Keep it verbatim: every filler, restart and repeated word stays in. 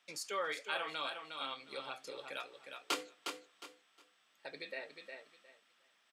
story. story. I don't know. I don't know. Um, you'll have to look it up. Look it up. Have a good day. Have a good day. Have a good day.